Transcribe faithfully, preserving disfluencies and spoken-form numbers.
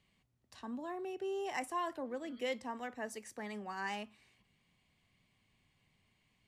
Tumblr, maybe? I saw, like, a really good Tumblr post explaining why